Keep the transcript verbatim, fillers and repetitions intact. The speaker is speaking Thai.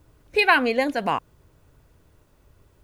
พี่บางมีเรื่องจะบอก